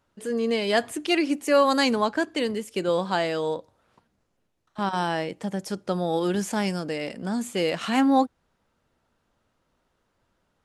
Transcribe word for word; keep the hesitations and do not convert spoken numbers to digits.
別にね、やっつける必要はないの分かってるんですけど、ハエを。はい。ただちょっともううるさいので、なんせ、ハエも